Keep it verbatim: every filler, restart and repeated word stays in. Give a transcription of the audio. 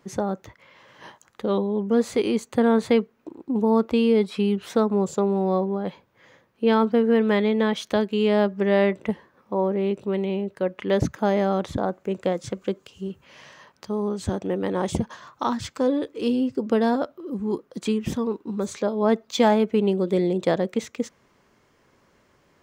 साथ। तो बस इस तरह से बहुत ही अजीब सा मौसम हुआ हुआ है। यहाँ पे फिर मैंने नाश्ता किया, ब्रेड और एक मैंने कटलेस खाया और साथ में केचप रखी, तो साथ में मैं नाश्ता। आजकल एक बड़ा अजीब सा मसला हुआ, चाय पीने को दिल नहीं चाह रहा। किस किस